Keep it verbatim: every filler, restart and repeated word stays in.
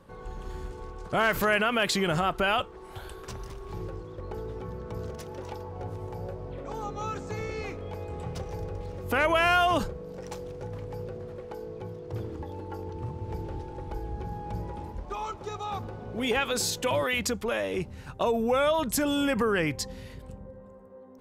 Alright, friend, I'm actually gonna hop out. Farewell! Don't give up! We have a story to play, a world to liberate.